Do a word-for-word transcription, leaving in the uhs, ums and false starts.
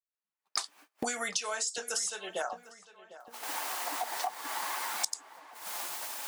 We rejoiced at the citadel.